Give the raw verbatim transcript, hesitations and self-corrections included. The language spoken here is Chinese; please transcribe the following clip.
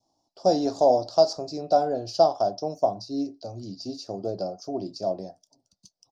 退役后他曾经担任上海中纺机等乙级球队的助理教练。